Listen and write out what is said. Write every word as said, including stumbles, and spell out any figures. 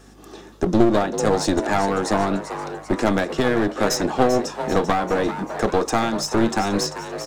The blue light tells you the power is on. We come back here, we press and hold. It'll vibrate a couple of times, three times,